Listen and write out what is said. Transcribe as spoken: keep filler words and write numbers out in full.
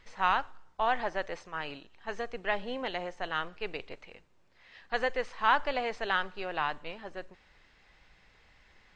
इसहाक और हज़रत इस्माइल हज़रत इब्राहीम अलैहिस्सलाम के बेटे थे। हज़रत इसहाक अलैहिस्सलाम की औलाद में हज़रत